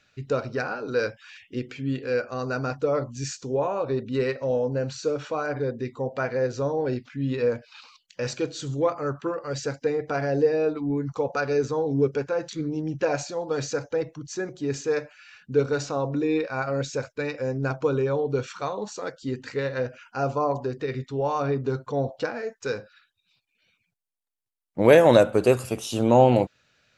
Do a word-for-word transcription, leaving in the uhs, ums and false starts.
éditorial. Et puis, euh, en amateur d'histoire, eh bien, on aime ça faire euh, des comparaisons. Et puis, euh, est-ce que tu vois un peu un certain parallèle ou une comparaison ou euh, peut-être une imitation d'un certain Poutine qui essaie de ressembler à un certain euh, Napoléon de France, hein, qui est très euh, avare de territoire et de conquête? Ouais, on a peut-être effectivement